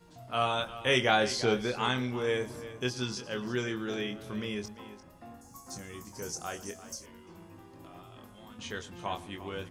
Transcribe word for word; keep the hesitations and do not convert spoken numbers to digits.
Uh, hey guys, so th I'm with, this is a really, really, for me, is an opportunity because I get to uh, share some coffee with